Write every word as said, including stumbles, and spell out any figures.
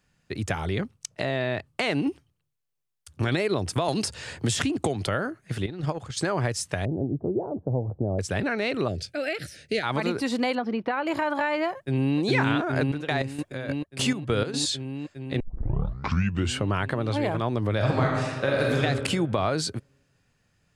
Italië. Uh, en naar Nederland. Want misschien komt er, Evelien, een hoge snelheidstrein, een Italiaanse hoge snelheidslijn naar Nederland. Oh, echt? Ja, want maar die het, tussen Nederland en Italië gaat rijden? Ja, het bedrijf uh, Qbuzz. En Qbuzz van maken, maar dat is oh, weer ja. een ander model. Maar uh, het bedrijf Qbuzz